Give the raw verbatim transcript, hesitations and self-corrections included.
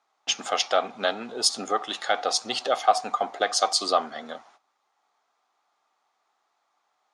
Menschenverstand nennen, ist in Wirklichkeit das Nichterfassen komplexer Zusammenhänge.